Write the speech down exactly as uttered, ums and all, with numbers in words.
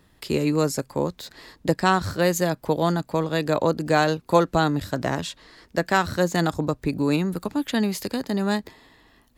כי היו אזעקות. דקה אחרי זה הקורונה כל רגע עוד גל, כל פעם מחדש. דקה אחרי זה אנחנו בפיגועים, וכל פעם כשאני מסתכלת אני אומרת,